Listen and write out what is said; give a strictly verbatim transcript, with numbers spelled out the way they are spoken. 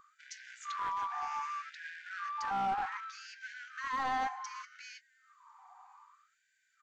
dark, even that